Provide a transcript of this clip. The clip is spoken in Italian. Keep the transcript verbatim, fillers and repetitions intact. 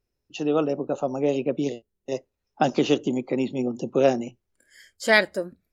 succedeva all'epoca fa magari capire anche certi meccanismi contemporanei. Certo,